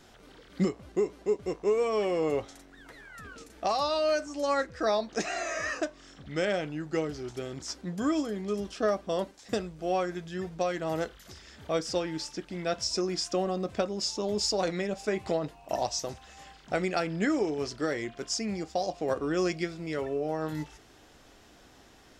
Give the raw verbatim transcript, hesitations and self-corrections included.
Oh, it's Lord Crump. Man, you guys are dense. Brilliant little trap, huh? And boy, did you bite on it. I saw you sticking that silly stone on the pedestal, so I made a fake one. Awesome. I mean, I knew it was great, but seeing you fall for it really gives me a warm...